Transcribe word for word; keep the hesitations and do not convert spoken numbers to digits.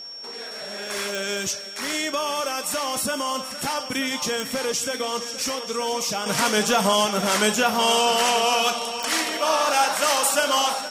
میبارد ز آسمان تبریک فرشتگان، شد روشن همه جهان همه جهان. میبارد ز آسمان